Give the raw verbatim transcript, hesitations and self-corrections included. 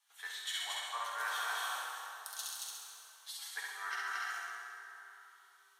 fifty-two one hundred. It's the thick version.